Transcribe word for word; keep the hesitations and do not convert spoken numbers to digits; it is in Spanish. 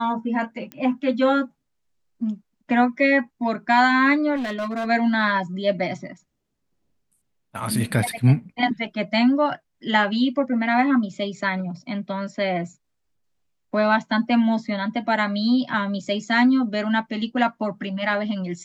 No, fíjate, es que yo mm, creo que por cada año la logro ver unas diez veces. No, sí, es casi Desde que, que... desde que tengo, la vi por primera vez a mis seis años, entonces fue bastante emocionante para mí a mis seis años ver una película por primera vez en el